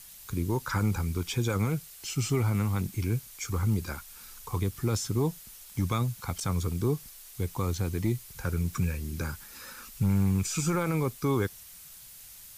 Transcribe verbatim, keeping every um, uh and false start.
그리고 간 담도 췌장을 수술하는 일을 주로 합니다. 거기에 플러스로 유방 갑상선도 외과 의사들이 다루는 분야입니다. 음, 수술하는 것도 외...